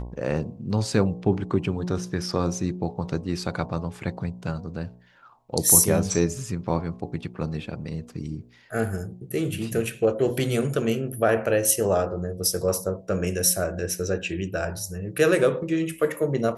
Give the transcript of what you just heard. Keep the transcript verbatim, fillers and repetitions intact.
é, não ser um público de muitas pessoas e por conta disso acabar não frequentando, né? Ou porque Sim, às sim. vezes envolve um pouco de planejamento e, Aham, entendi. Então, enfim. tipo, a tua opinião também vai para esse lado, né? Você gosta também dessa, dessas atividades, né? O que é legal porque a gente pode combinar